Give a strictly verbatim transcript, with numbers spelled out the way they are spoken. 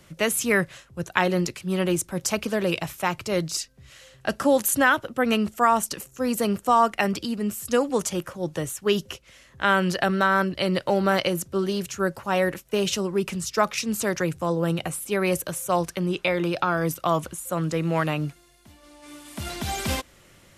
This year, with island communities particularly affected. A cold snap bringing frost, freezing fog and even snow will take hold this week. And a man in Omagh is believed to require facial reconstruction surgery following a serious assault in the early hours of Sunday morning.